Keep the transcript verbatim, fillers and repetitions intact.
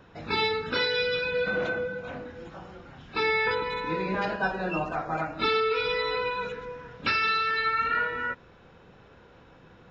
Yun yung hinahanap natin ng nota, parang